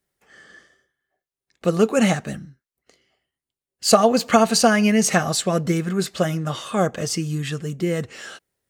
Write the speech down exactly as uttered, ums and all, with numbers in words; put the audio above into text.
But look what happened. Saul was prophesying in his house while David was playing the harp as he usually did.